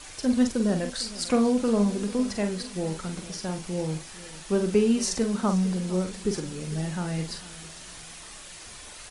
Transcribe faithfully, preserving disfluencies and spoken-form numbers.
and Mister Lennox strolled along the little terraced walk under the south wall, where the bees still hummed and worked busily in their hives.